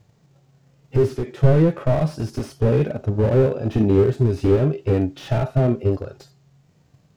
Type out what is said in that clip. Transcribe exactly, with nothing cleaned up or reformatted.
His Victoria Cross is displayed at the Royal Engineers Museum in Chatham, England.